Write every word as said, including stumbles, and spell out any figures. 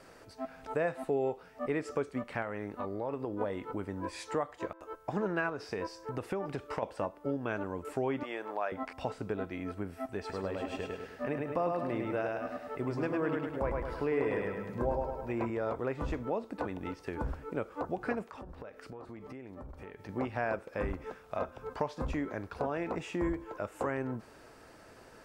Therefore, it is supposed to be carrying a lot of the weight within the structure. On analysis, the film just props up all manner of Freudian-like possibilities with this relationship, and it bugged me that it was never really quite clear what the uh, relationship was between these two. You know, what kind of complex was we dealing with here? Did we have a uh, prostitute and client issue, a friend